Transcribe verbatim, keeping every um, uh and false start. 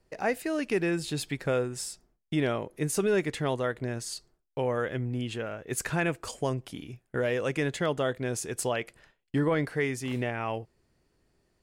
I feel like it is just because, you know, in something like Eternal Darkness or Amnesia, it's kind of clunky, right? Like in Eternal Darkness, it's like, you're going crazy now.